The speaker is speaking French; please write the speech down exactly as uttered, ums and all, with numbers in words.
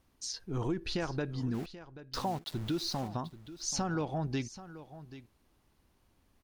rue Pierre Babineau, trente, deux cent vingt, Saint-Laurent-d'Aigouan.